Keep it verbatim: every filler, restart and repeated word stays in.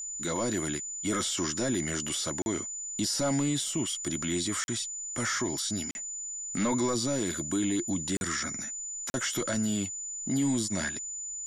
говаривали и рассуждали между собою, и сам Иисус, приблизившись, пошел с ними. Но глаза их были удержаны, так что они не узнали